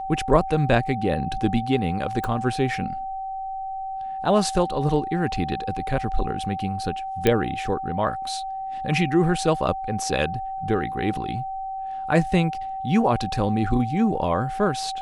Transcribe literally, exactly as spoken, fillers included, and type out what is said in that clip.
which brought them back again to the beginning of the conversation. Alice felt a little irritated at the caterpillars making such very short remarks, and she drew herself up and said, very gravely, "I think you ought to tell me who you are first."